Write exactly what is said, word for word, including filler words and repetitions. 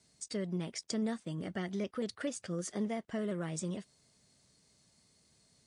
stood next to nothing about liquid crystals and their polarizing effect.